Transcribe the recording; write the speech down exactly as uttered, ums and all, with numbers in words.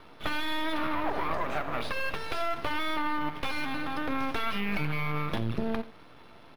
Lord have mercy.